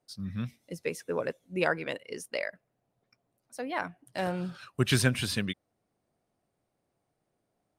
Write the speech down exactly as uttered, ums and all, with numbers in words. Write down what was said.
mm-hmm. is basically what it, the argument is there. So yeah. Um, Which is interesting because